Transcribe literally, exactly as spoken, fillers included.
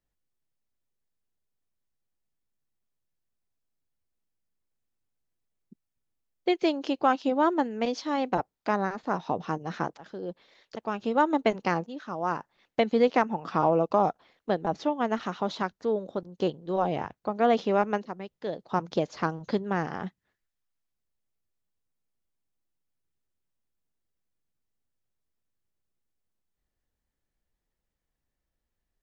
จริงๆคิดกวางคิดว่ามันไม่ใช่แบบการรักษาเผ่าพันธุ์นะคะแต่คือแต่กวางคิดว่ามันเป็นการที่เขาอะเป็นพฤติกรรมของเขาแล้วก็เหมือนแบบช่วงนั้นนะคะเขาชักจูงคนเก่งด้วยอะกวางก็เลยคิดว่ามันทำให้เกิดความเกลียดชังขึ้นมา